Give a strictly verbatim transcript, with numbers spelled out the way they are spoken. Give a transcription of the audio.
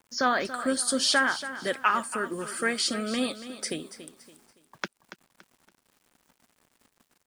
saw a crystal shop that offered refreshing mint tea.